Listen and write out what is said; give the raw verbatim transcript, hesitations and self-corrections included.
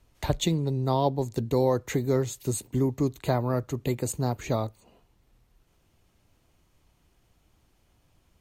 Touching the knob of the door triggers this Bluetooth camera to take a snapshot.